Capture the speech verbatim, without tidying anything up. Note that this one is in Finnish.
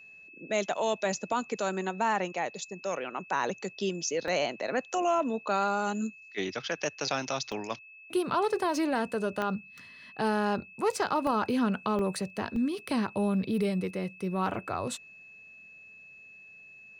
meiltä O P:stä pankkitoiminnan väärinkäytösten torjunnan päällikkö Kim Sirén. Tervetuloa mukaan. Kiitokset, että sain taas tulla. Kim, aloitetaan sillä, että tota, ää, voit sä avaa ihan aluksi, että mikä on identiteettivarkaus?